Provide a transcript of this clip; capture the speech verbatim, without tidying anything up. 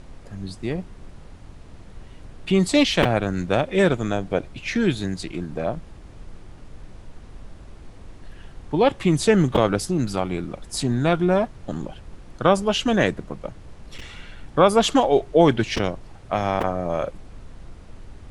Təmizləyək. Pinçen şəhərində eradan əvvəl iki yüzüncü ildə bunlar Pinçen müqaviləsini imzalayırlar. Çinlərlə onlar. Razılaşma nə idi burada? Razılaşma o oydu ki, ə,